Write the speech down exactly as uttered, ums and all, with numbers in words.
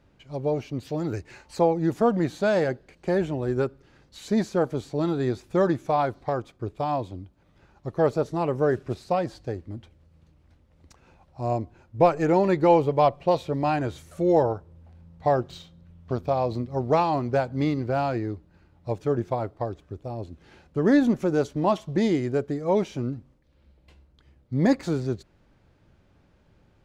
of ocean salinity. So you've heard me say occasionally that sea surface salinity is thirty-five parts per thousand. Of course, that's not a very precise statement, um, but it only goes about plus or minus four parts per thousand around that mean value of thirty-five parts per thousand. The reason for this must be that the ocean mixes its